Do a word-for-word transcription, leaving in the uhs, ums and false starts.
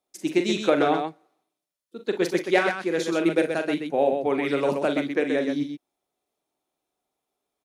che dicono tutte queste chiacchiere sulla libertà dei popoli, la lotta all'imperialismo,